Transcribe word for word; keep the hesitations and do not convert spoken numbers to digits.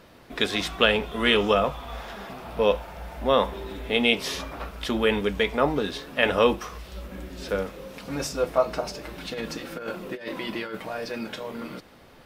because he's playing real well, but well, he needs to win with big numbers and hope. So. And this is a fantastic opportunity for the eight B D O players in the tournament.